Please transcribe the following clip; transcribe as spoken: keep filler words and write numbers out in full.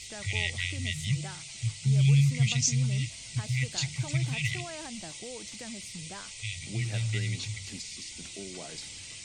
있다고 확인했습니다. 이에 모리슨 연방총리는 바시드가 형을 다 채워야 한다고 주장했습니다. We have been consistent always.